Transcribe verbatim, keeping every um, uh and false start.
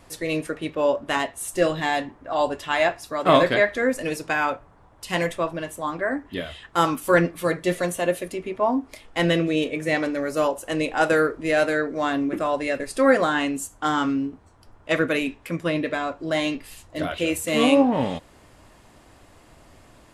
screening for people that still had all the tie-ups for all the oh, other okay. characters, and it was about ten or twelve minutes longer. Yeah. Um, for an, for a different set of fifty people, and then we examined the results. And the other the other one with all the other storylines, um, everybody complained about length and gotcha. pacing. Oh.